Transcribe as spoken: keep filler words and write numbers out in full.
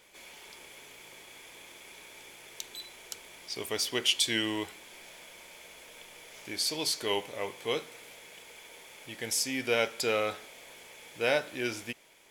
So if I switch to the oscilloscope output, you can see that uh, that is the